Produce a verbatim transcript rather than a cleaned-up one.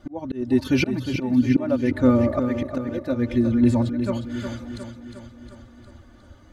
voir des, des très jeunes qui ont du mal avec, euh, avec, avec, avec les, les ordinateurs.